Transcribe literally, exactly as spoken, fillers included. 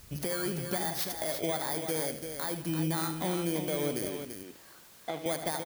very best at what I did. I do not own the ability of what that